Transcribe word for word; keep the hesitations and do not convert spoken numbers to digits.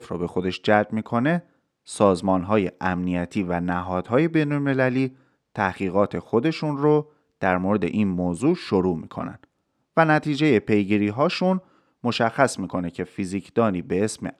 رو به خودش جلب میکنه، سازمان‌های امنیتی و نهادهای بین‌المللی تحقیقات خودشون رو در مورد این موضوع شروع میکنن و نتیجه پیگیری هاشون مشخص میکنه که فیزیکدانی به اسم